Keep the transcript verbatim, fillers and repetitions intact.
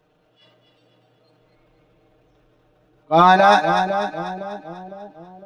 قال